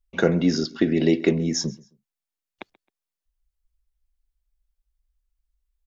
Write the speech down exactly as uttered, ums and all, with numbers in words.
können dieses Privileg genießen.